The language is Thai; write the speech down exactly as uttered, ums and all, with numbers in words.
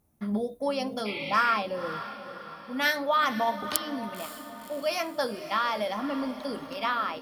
บุ๊กกูยังตื่นได้เลยกูนั่งวาดบล็อกกิ้งอยู่เนี่ยกูก็ยังตื่นได้เลยแล้วทำไมมึงตื่นไม่ได้